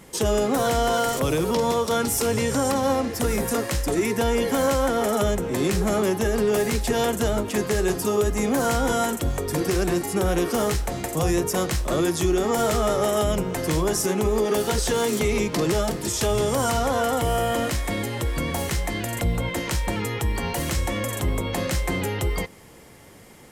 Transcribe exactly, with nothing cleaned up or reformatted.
آره واقعا سلیقم توی تو توی دقیقا این همه دلبری کردم که دل تو بدی من تو دلت نرقم پایتم همه جور من تو مثل نور قشنگی گلم تو شب من